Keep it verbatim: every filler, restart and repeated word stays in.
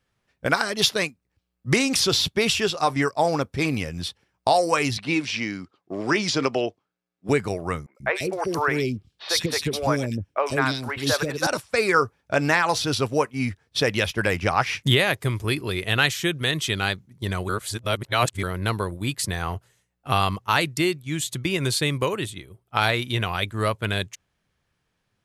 And I just think being suspicious of your own opinions always gives you reasonable wiggle room. eight four three, six six one, oh nine three seven. Is that a fair analysis of what you said yesterday, Josh? Yeah, completely. And I should mention, I, you know, we're for a number of weeks now. Um, I did used to be in the same boat as you. I, you know, I grew up in a